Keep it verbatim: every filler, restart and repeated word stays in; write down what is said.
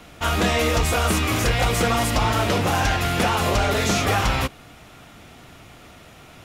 A nejel čas, zeptám se vás, pánové, dále liška.